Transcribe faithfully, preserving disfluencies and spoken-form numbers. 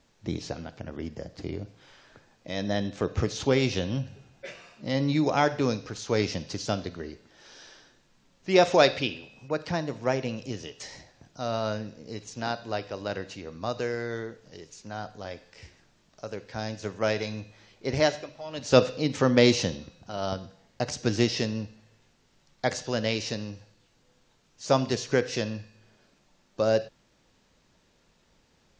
these. I'm not going to read that to you. And then for persuasion, and you are doing persuasion to some degree. The F Y P, what kind of writing is it? Uh, it's not like a letter to your mother. It's not like other kinds of writing. It has components of information, uh, exposition, explanation, some description, but